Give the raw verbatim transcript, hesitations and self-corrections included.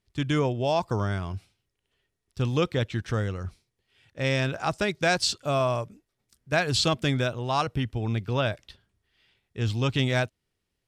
to do a walk around, to look at your trailer. And I think that's uh, that is something that a lot of people neglect, is looking at